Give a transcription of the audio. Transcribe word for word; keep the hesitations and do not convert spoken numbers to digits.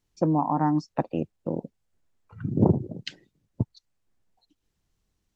semua orang seperti itu.